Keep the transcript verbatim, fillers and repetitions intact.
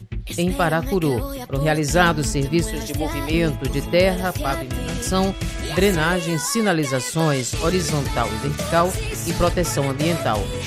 Em Paracuru, foram realizados serviços de movimento de terra, pavimentação, drenagem, sinalizações horizontal e vertical e proteção ambiental.